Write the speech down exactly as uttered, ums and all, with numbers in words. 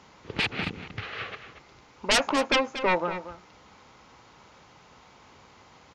Басни Толстого.